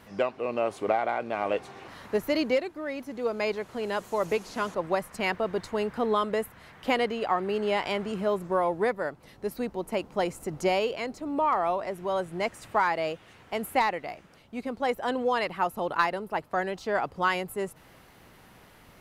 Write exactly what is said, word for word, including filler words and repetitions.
dumped on us without our knowledge. The city did agree to do a major cleanup for a big chunk of West Tampa between Columbus, Kennedy, Armenia, and the Hillsborough River. The sweep will take place today and tomorrow, as well as next Friday and Saturday. You can place unwanted household items like furniture, appliances,